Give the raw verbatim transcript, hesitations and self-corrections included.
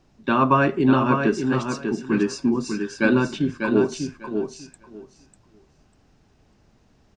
dabei innerhalb des Rechtspopulismus relativ groß.